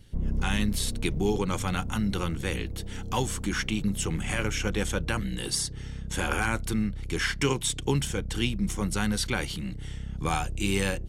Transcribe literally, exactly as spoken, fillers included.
Einst geboren auf einer anderen Welt, aufgestiegen zum Herrscher der Verdammnis, verraten, gestürzt und vertrieben von seinesgleichen, war er